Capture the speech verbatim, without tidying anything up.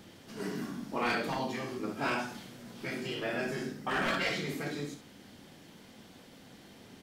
What I have told you in the past fifteen minutes is, are there any efficiencies?